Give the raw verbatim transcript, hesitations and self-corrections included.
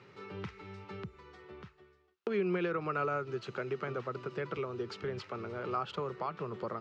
உண்மையிலே ரொம்ப நல்லா இருந்துச்சு. கண்டிப்பாக இந்த படத்தை தேட்டரில் வந்து எக்ஸ்பீரியன்ஸ் பண்ணுங்கள். லாஸ்ட்டாக ஒரு பாட்டு ஒன்று போடுறாங்க.